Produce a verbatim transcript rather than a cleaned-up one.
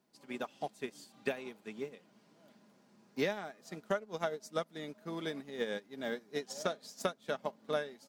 to be the hottest day of the year. Yeah, it's incredible how it's lovely and cool in here. You know, it's such such a hot place.